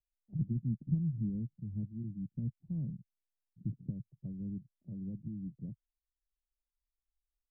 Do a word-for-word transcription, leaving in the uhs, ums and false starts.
I didn't come here to have you read my poem, he said, already, already regret.